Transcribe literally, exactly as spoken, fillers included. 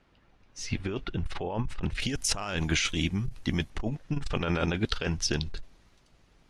Sie wird in Form von vier Zahlen geschrieben, die mit Punkten voneinander getrennt sind.